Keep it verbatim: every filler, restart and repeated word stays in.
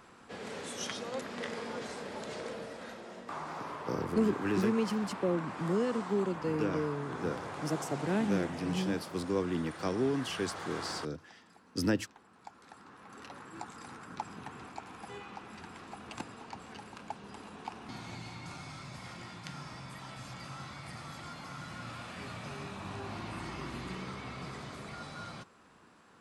Ну, вы имеете в виду, типа, мэр города да, или да. заксобрание? Да, где угу. начинается возглавление колонн, шествие с значком.